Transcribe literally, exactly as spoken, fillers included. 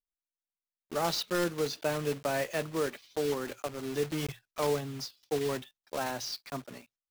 Rossford was founded by Edward Ford of the Libbey Owens Ford Glass Company.